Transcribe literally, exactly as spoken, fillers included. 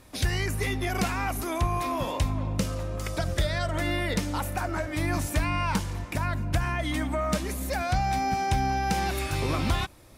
В жизни ни разу кто первый остановился, когда его несет.